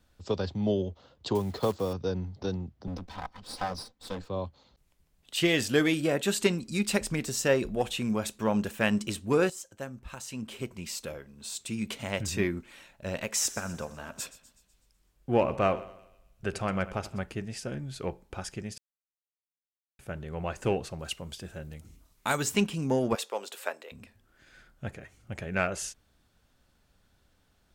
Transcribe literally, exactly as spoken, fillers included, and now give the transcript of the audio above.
I feel there's more to uncover than than than the perhaps has so far. Cheers, Louis. Yeah, Justin, you text me to say watching West Brom defend is worse than passing kidney stones. Do you care mm-hmm. to uh, expand on that? What about the time I passed my kidney stones or past kidney stones defending, or my thoughts on West Brom's defending? I was thinking more West Brom's defending. Okay, okay, no, that's